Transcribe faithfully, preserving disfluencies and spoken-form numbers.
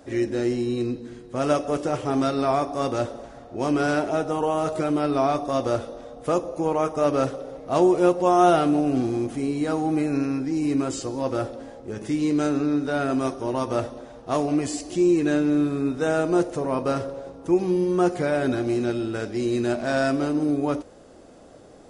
جدين فلاقتحم العقبة وما أدراك ما العقبة فك رقبة أو إطعام في يوم ذي مسغبة يتيما ذا مقربة أو مسكينا ذا متربة ثم كان من الذين آمنوا